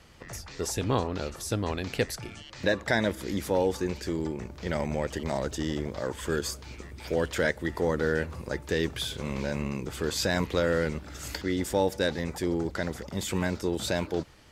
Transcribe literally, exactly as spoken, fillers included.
The Simone of Simone and Kipski. That kind of evolved into, you know, more technology. Our first four-track recorder, like tapes, and then the first sampler, and we evolved that into kind of instrumental sample.